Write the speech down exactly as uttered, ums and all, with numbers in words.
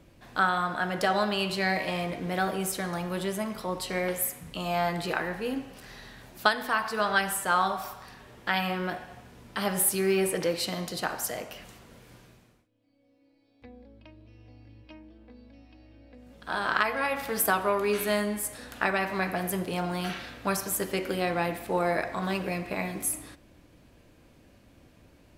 Um, I'm a double major in Middle Eastern languages and cultures and geography. Fun fact about myself, I am I have a serious addiction to chapstick. Uh, I ride for several reasons. I ride for my friends and family. More specifically, I ride for all my grandparents.